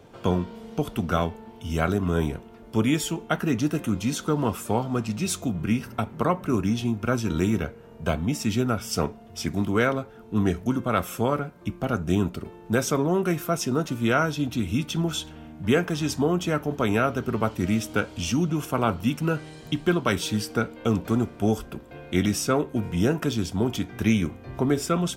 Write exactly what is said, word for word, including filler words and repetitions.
Japão, Portugal e Alemanha. Por isso, acredita que o disco é uma forma de descobrir a própria origem brasileira da miscigenação. Segundo ela, um mergulho para fora e para dentro. Nessa longa e fascinante viagem de ritmos, Bianca Gismonti é acompanhada pelo baterista Júlio Falavigna e pelo baixista Antônio Porto. Eles são o Bianca Gismonti Trio. Começamos